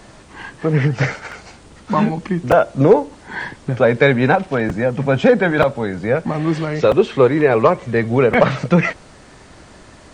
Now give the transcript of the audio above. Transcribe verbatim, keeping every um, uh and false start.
M-am oprit. Da, nu? Da. Ai terminat poezia? După ce ai terminat poezia, s-a dus Florin, a luat de gură patului.